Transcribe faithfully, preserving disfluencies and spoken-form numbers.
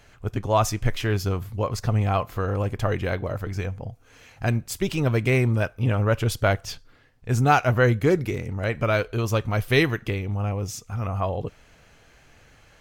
with the glossy pictures of what was coming out for like Atari Jaguar, for example. And speaking of a game that, you know, in retrospect is not a very good game, right? But I, it was like my favorite game when I was, I don't know how old.